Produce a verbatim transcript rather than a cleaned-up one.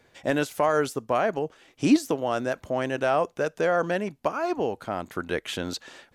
And as far as the Bible, he's the one that pointed out that there are many Bible contradictions.